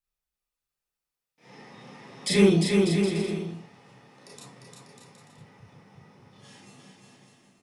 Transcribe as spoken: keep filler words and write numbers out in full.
Three, three, three, three.